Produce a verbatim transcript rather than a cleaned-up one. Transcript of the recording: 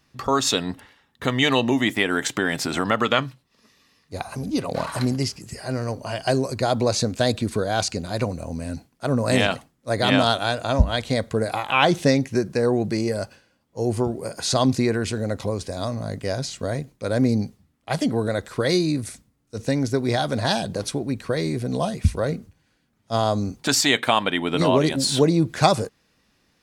person communal movie theater experiences. Remember them? Yeah, I mean, you don't want, I mean, these, I don't know. I, I God bless him. Thank you for asking. I don't know, man. I don't know anything. Yeah. Like I'm yeah. not, I, I don't, I can't predict. I, I think that there will be a over, some theaters are going to close down, I guess, right? But I mean, I think we're going to crave the things that we haven't had. That's what we crave in life, right? Um, to see a comedy with an audience. What do, you, what do you covet?